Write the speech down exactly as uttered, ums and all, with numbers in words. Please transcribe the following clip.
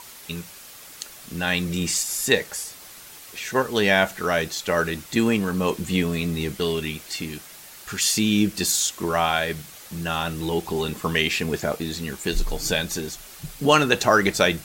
ninety-six, shortly after I'd started doing remote viewing, the ability to perceive, describe non-local information without using your physical senses. One of the targets I